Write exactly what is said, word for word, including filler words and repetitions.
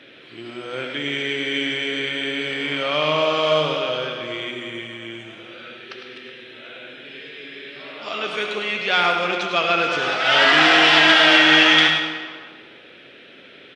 حالا فکر کن یک گهواره تو بغلته.